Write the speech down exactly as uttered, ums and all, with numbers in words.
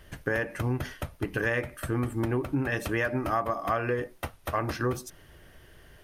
Verspätung beträgt fünf Minuten, es werden aber alle Anschlusszüge